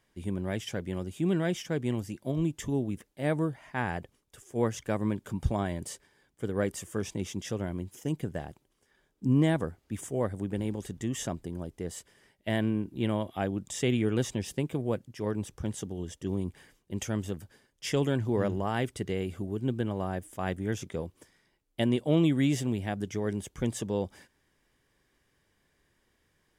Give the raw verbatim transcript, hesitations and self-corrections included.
the Human Rights Tribunal. The Human Rights Tribunal is the only tool we've ever had to force government compliance for the rights of First Nation children. I mean, think of that. Never before have we been able to do something like this. And, you know, I would say to your listeners, think of what Jordan's Principle is doing in terms of children who are mm. alive today who wouldn't have been alive five years ago. And the only reason we have the Jordan's Principle